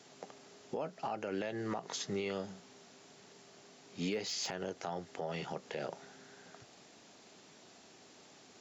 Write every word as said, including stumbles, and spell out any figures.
What are the landmarks near Yes Chinatown Point Hotel?